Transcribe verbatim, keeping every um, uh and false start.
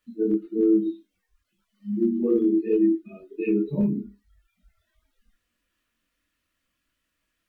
that occurs before the day, uh, the Day of Atonement.